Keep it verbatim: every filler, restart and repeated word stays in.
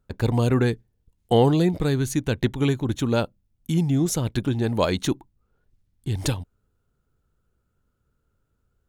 ഹാക്കർമാരുടെ online privacy തട്ടിപ്പുകളെക്കുറിച്ചുള്ള ഈ news article ഞാൻ വായിച്ചു, എന്റാ